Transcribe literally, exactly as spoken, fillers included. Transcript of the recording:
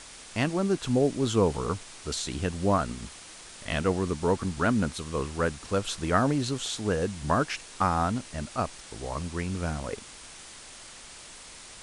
And when the tumult was over, the sea had won, and over the broken remnants of those red cliffs the armies of Slid marched on and up the long green valley.